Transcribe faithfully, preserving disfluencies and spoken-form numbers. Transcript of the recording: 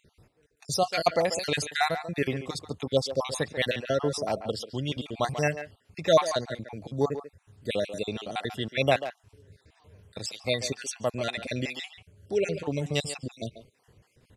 Sosok A P S yang sekarang diringkus petugas Polsek Medan Baru saat bersembunyi di rumahnya di kawasan Kampung Kubur, Jalan Zainal Arifin, Medan. Tersangka yang sudah sempat melarikan diri pulang ke rumahnya sebelumnya.